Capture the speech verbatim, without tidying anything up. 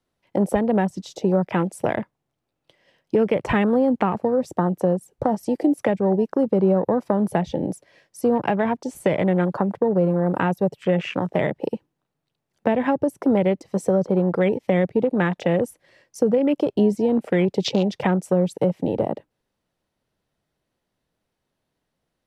and send a message to your counselor. You'll get timely and thoughtful responses, plus you can schedule weekly video or phone sessions so you won't ever have to sit in an uncomfortable waiting room as with traditional therapy. BetterHelp is committed to facilitating great therapeutic matches, so they make it easy and free to change counselors if needed.